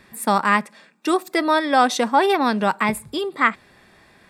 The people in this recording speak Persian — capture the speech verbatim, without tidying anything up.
ساعت جفتمان لاشه هایمان را از این پهن